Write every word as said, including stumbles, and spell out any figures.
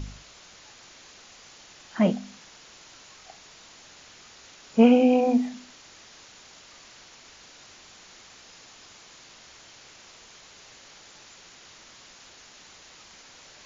はい。へえ。